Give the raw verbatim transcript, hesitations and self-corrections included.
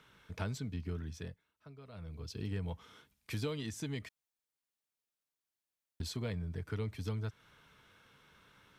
단순 비교를 이제 한 거라는 거죠. 이게 뭐 규정이 있으면 수가 있는데 그런 규정 자체가